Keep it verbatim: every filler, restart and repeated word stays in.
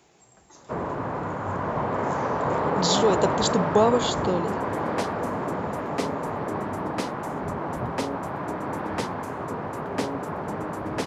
джой так ты что баба что ли